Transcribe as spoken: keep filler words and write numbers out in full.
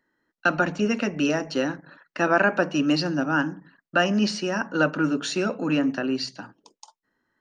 A partir d'aquest viatge, que va repetir més endavant, va iniciar la producció orientalista.